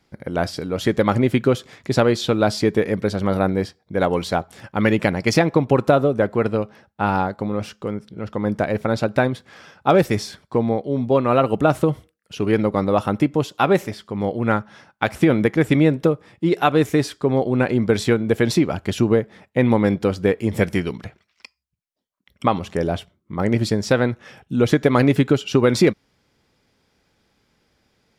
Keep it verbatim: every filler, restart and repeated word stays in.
Las, los siete magníficos, que sabéis son las siete empresas más grandes de la bolsa americana, que se han comportado, de acuerdo a como nos, nos comenta el Financial Times, a veces como un bono a largo plazo, subiendo cuando bajan tipos, a veces como una acción de crecimiento y a veces como una inversión defensiva que sube en momentos de incertidumbre. Vamos, que las Magnificent Seven, los siete magníficos, suben siempre.